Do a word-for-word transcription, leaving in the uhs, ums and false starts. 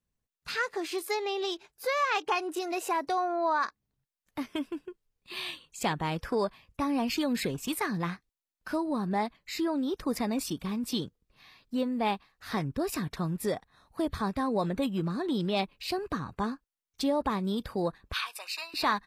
它可是森林里最爱干净的小动物。小白兔当然是用水洗澡啦，可我们是用泥土才能洗干净，因为很多小虫子会跑到我们的羽毛里面生宝宝，只有把泥土拍在身上